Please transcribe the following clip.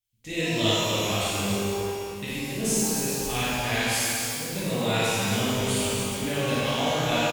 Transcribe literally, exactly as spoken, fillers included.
Did love the possible. If you listen to this podcast within the last month or so, you know that all our